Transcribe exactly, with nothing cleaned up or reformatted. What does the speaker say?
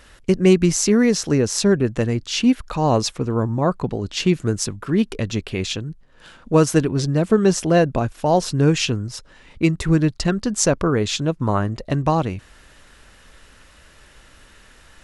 It may be seriously asserted that a chief cause for the remarkable achievements of Greek education was that it was never misled by false notions into an attempted separation of mind and body.